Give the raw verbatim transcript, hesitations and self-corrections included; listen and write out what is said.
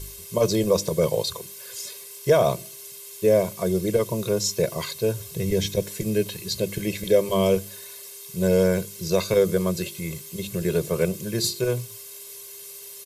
Mal sehen, was dabei rauskommt. Ja, der Ayurveda-Kongress, der achte, der hier stattfindet, ist natürlich wieder mal eine Sache, wenn man sich die nicht nur die Referentenliste